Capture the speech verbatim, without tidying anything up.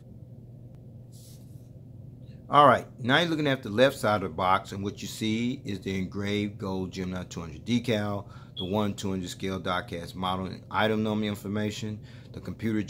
All right, now you're looking at the left side of the box, and what you see is the engraved gold Gemini two hundred decal, the one two hundred scale die cast model and item number information, the computer